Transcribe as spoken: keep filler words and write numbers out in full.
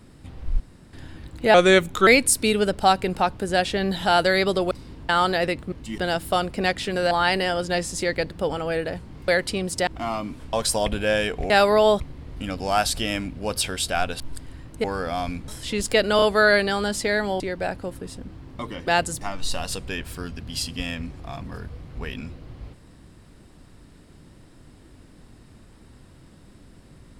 Yeah, uh, they have great speed with the puck and puck possession. Uh, they're able to wear down. I think it's been a fun connection to the line, and it was nice to see her get to put one away today. Wear teams down. Um, Alex Law today, or yeah, we're all. You know, the last game. What's her status? Yeah. Or um, she's getting over an illness here, and we'll see her back hopefully soon. Okay. Mads is have a stats update for the B C game. Um, we're waiting.